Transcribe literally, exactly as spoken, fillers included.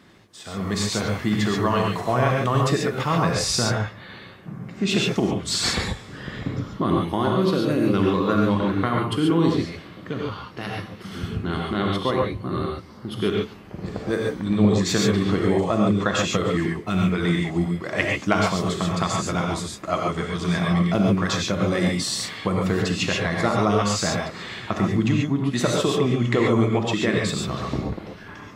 So, Mister Peter Wright, quiet night at the palace. Uh, What's your thoughts? Well, quiet was it then? There were then not in the crowd, too noisy. God damn. No, no, it was great. Uh, it was good. The, the noise is simply put you off, and the pressure both of you, unbelievable. We, last night was fantastic, so that was up with it, wasn't it? I mean, under pressure, double eights, one thirty checkouts. That last set, I think, would you, would, is that the sort of thing you would go home and watch again at some time?